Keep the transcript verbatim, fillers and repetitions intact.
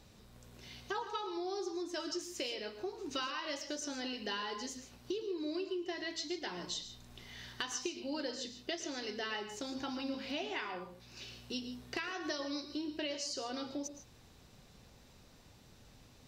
É o famoso museu de cera, com várias personalidades e muita interatividade. As figuras de personalidades são um tamanho real e cada um impressiona com